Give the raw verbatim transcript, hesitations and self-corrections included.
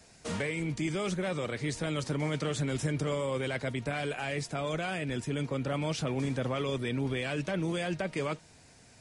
veintidós grados registran los termómetros en el centro de la capital a esta hora. En el cielo encontramos algún intervalo de nube alta, nube alta que va